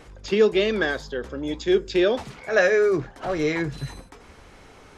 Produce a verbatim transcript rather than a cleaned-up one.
Teal Game Master from YouTube. Teal. Hello. How are you?